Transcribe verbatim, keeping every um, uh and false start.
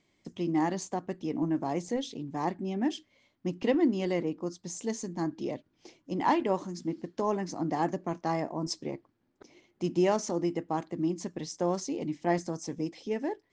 dissiplinêre stappe teen onderwysers en werknemers met kriminele rekords beslissend hanteer en uitdagings met betalings aan derde partye aanspreek. Die D A sal die departement se prestasie in die Vrystaatse wetgewer